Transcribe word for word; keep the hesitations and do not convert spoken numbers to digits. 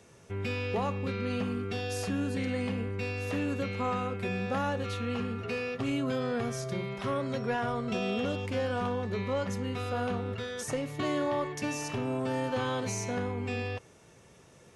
Walk with me, Susie Lee, through the park and by the tree. We will rest upon the ground and look at all the bugs we found. Safely walk to school without a sound.